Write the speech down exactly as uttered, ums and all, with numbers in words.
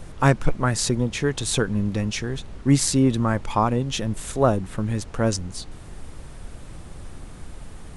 I put my signature to certain indentures, received my pottage, and fled from his presence.